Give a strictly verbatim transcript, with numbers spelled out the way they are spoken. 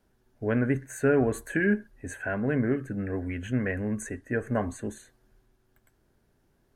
When Witzøe was two, his family moved to the Norwegian mainland city of Namsos.